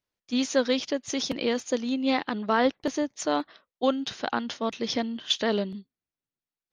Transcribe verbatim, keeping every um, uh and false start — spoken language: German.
Diese richtet sich in erster Linie an Waldbesitzer und verantwortlichen Stellen.